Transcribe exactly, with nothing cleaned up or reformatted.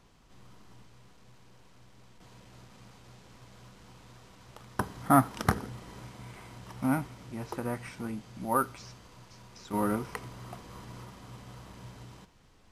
Huh. Well, I guess it actually works, sort of.